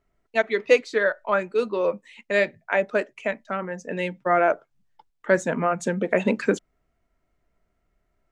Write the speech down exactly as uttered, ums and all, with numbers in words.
up your picture on Google, and I put Kent Thomas, and they brought up President Monson, but I think because